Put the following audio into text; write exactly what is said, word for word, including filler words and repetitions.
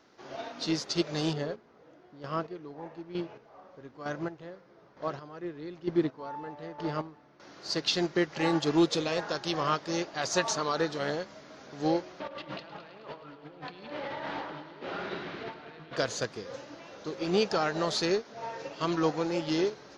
चीज़ ठीक नहीं है। यहाँ के लोगों की भी रिक्वायरमेंट है और हमारी रेल की भी रिक्वायरमेंट है कि हम सेक्शन पे ट्रेन जरूर चलाएं ताकि वहाँ के एसेट्स हमारे जो हैं वो और लोगों की कर सके। तो इन्हीं कारणों से हम लोगों ने ये